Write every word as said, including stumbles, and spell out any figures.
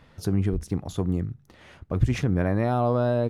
celý život s tím osobním. Pak přišli mileniálové,